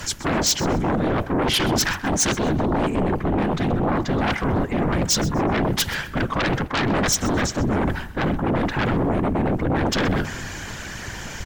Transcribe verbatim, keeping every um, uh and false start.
Its forestry operations and successfully implementing the multilateral air rights agreement. But according to Prime Minister Leslie Moon, that agreement had already been implemented.